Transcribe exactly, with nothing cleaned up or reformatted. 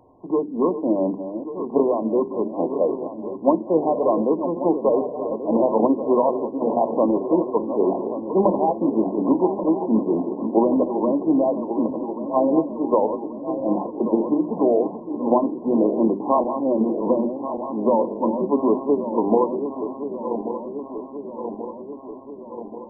Get your fans to put it on their personal site. Once they have it on their personal site, and they have a link to it also perhaps on their Facebook page, then what happens is the Google search engine will end up ranking that feed, highest results, and here's the goal. You want to be in the, in the top ten ranked results when people do a search for mortgage.